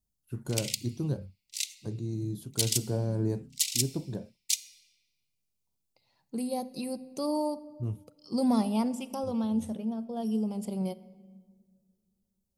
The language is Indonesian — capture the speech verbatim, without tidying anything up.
suka itu nggak? Lagi suka-suka lihat YouTube nggak? Lihat YouTube hmm. lumayan sih Kak, lumayan sering. Aku lagi lumayan sering lihat